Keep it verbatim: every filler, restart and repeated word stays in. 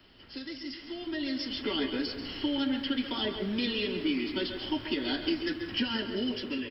So this is four million subscribers, four hundred twenty-five million views. Most popular is the giant water balloon.